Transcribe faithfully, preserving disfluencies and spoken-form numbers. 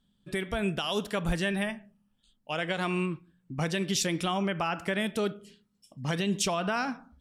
तिरपन दाऊद का भजन है। और अगर हम भजन की श्रृंखलाओं में बात करें तो भजन चौदह